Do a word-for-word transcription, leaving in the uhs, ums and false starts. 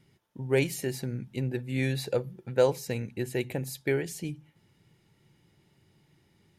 Racism in the views of Welsing is a conspiracy.